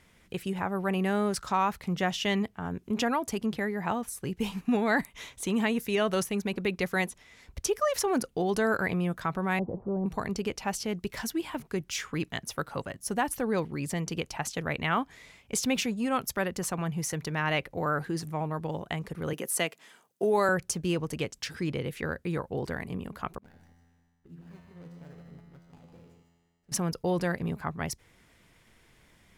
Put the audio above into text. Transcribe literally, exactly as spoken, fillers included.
If you have a runny nose, cough, congestion, um, in general, taking care of your health, sleeping more, seeing how you feel, those things make a big difference. Particularly if someone's older or immunocompromised, it's really important to get tested because we have good treatments for COVID. So that's the real reason to get tested right now, is to make sure you don't spread it to someone who's symptomatic or who's vulnerable and could really get sick, or to be able to get treated if you're you're older and immunocompromised. If someone's older, immunocompromised,